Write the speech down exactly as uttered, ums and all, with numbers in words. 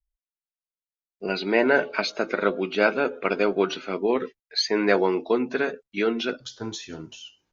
L'esmena ha estat rebutjada per deu vots a favor, cent deu en contra i onze abstencions.